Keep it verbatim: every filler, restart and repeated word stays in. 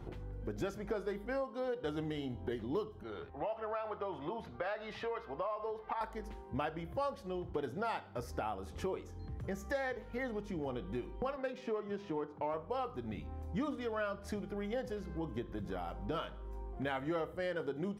But just because they feel good doesn't mean they look good. Walking around with those loose baggy shorts with all those pockets might be functional, but it's not a stylish choice. Instead, here's what you want to do. You want to make sure your shorts are above the knee. Usually around two to three inches will get the job done. Now, if you're a fan of the new